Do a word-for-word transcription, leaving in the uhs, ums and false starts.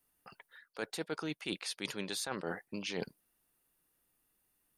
but typically peaks between December and June.